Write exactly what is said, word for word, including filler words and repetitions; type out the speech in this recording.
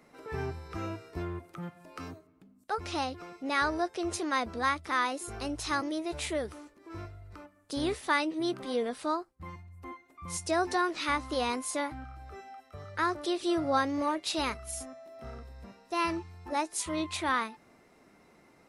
Okay, now look into my black eyes and tell me the truth. Do you find me beautiful? Still don't have the answer? I'll give you one more chance. Then, let's retry.